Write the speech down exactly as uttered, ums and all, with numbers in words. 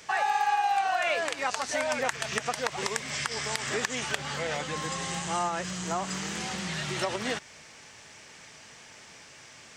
Il a passé, il a, il a passé un peu. Vas-y. Ah ouais, non. Il va revenir.